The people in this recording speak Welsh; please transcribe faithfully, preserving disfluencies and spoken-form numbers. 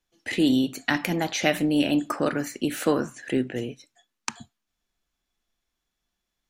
pryd ac yna trefnu ein cwrdd i ffwrdd rhywbryd.